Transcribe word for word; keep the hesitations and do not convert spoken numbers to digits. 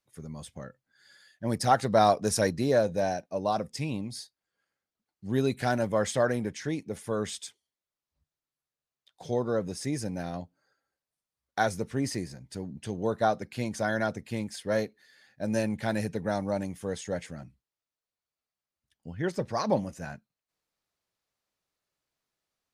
for the most part. And we talked about this idea that a lot of teams really kind of are starting to treat the first quarter of the season now as the preseason to, to work out the kinks, iron out the kinks, right? And then kind of hit the ground running for a stretch run. Well, here's the problem with that.